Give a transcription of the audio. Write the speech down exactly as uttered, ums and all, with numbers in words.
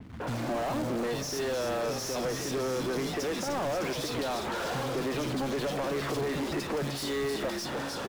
Voilà, mais c'est, euh, on va essayer de, de réitérer ça. Ouais, je sais qu'il y a, il y a des gens qui m'ont déjà parlé, il faudrait éviter Poitiers.